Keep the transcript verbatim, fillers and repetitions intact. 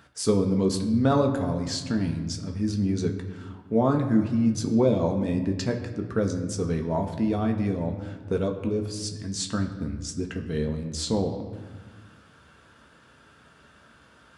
So in the most melancholy strains of his music, one who heeds well may detect the presence of a lofty ideal that uplifts and strengthens the travailing soul.